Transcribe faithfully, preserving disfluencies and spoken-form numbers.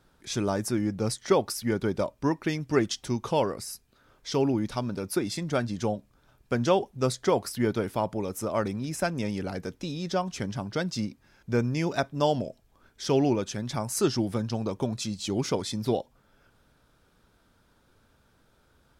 是来自于 The Strokes 乐队的 Brooklyn Bridge to Chorus， 收录于他们的最新专辑中。本周 The Strokes 乐队发布了自二零一三年以来的第一张全长专辑 The New Abnormal， 收录了全长四十五分钟的共计九首新作。